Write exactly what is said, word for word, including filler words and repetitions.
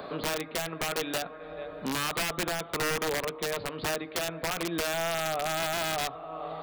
സംസാരിക്കാൻ പാടില്ല, മാതാപിതാക്കളോട് ഉറക്കെ സംസാരിക്കാൻ പാടില്ല.